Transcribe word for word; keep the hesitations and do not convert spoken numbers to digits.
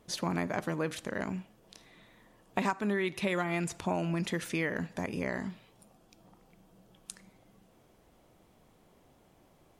one I've ever lived through. I happened to read Kay Ryan's poem Winter Fear that year.